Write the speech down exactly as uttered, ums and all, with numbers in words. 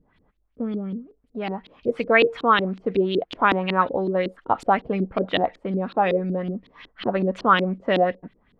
Yeah, it's a great time to be trying out all those upcycling projects in your home and having the time to